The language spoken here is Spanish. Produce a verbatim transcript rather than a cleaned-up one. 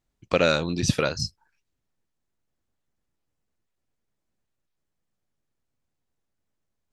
para un disfraz.